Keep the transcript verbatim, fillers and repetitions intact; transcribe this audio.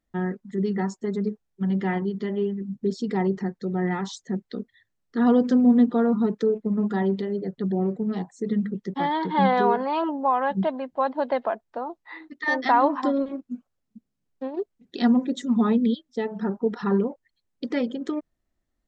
আর যদি রাস্তায় যদি মানে গাড়ি টাড়ির বেশি গাড়ি থাকতো বা রাশ থাকতো, তাহলে তো মনে করো হয়তো কোনো গাড়ি টাড়ির একটা বড় কোনো অ্যাক্সিডেন্ট হতে হ্যাঁ পারতো। হ্যাঁ, কিন্তু অনেক বড় একটা বিপদ হতে পারতো। এটা উম, তাও এমন তো হা- হুম। এমন কিছু হয়নি, যাক ভাগ্য ভালো এটাই। কিন্তু